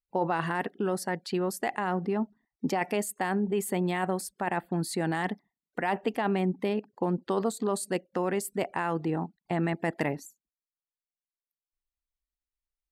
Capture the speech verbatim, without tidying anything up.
o bajar los archivos de audio, ya que están diseñados para funcionar prácticamente con todos los lectores de audio eme pe tres.